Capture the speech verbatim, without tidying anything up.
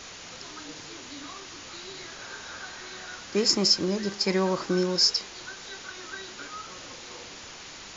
песня семья дегтяревых милость